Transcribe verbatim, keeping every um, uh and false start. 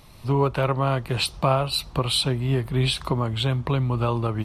Dur a terme aquest pas per seguir a Crist com a exemple i model de vida.